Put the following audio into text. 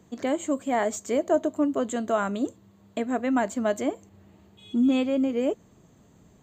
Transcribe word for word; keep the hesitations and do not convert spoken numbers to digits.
এটা শুকিয়ে আসছে ততক্ষণ পর্যন্ত আমি এভাবে মাঝে মাঝে নেড়ে নেড়ে